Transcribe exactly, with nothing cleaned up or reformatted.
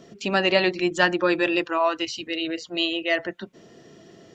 tutti i materiali utilizzati poi per le protesi, per i pacemaker, per tutti